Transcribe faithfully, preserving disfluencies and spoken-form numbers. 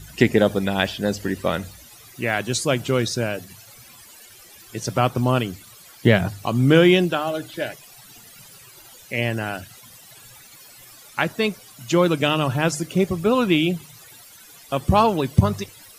kick it up a notch, and that's pretty fun. Yeah, just like Joy said, it's about the money. Yeah. A million dollar check. And uh, I think Joey Logano has the capability of probably punting